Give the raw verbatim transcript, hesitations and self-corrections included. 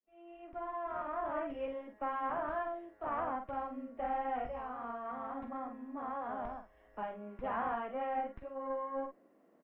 പാൽ പാപം തരാമമ്മ പഞ്ചാരോ